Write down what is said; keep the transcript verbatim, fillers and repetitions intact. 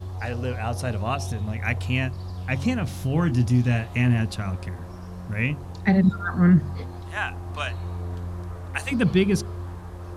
I live outside of Austin. Like I can't, I can't afford to do that and add childcare, right? I didn't know that one. Yeah, but I think the biggest